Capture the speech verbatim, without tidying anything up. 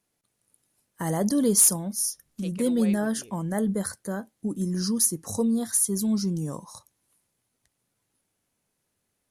À l'adolescence, il déménage en Alberta où il joue ses premières saisons juniors.